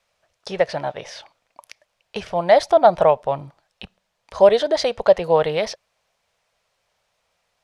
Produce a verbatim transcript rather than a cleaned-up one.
Κοίταξε να δεις. Οι φωνές των ανθρώπων χωρίζονται σε υποκατηγορίες